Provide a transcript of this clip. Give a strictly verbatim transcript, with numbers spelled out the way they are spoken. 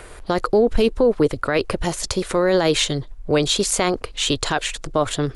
Like all people with a great capacity for elation, when she sank, she touched the bottom.